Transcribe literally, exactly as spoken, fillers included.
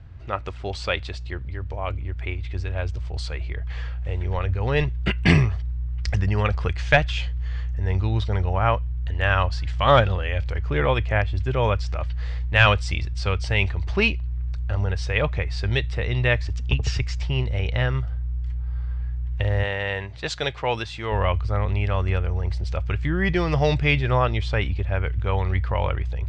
not the full site, just your your blog, your page, because it has the full site here. And you want to go in, and then you want to click fetch, and then Google's going to go out. And now, see, finally, after I cleared all the caches, did all that stuff, now it sees it. So it's saying complete. I'm going to say, okay, submit to index. It's eight sixteen A M And just going to crawl this U R L because I don't need all the other links and stuff. But if you're redoing the home page and all on your site, you could have it go and recrawl everything.